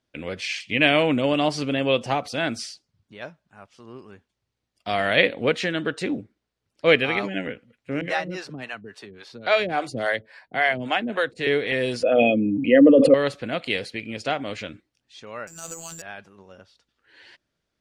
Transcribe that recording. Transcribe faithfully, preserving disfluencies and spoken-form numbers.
in which, you know, no one else has been able to top since. Yeah, absolutely. All right. What's your number two? Oh, wait, did I get uh, my number? That number is two? My number two. So. Oh, yeah, I'm sorry. All right, well, my number two is um, Guillermo del Toro's Pinocchio, speaking of stop motion. Sure. Another one to add to the list.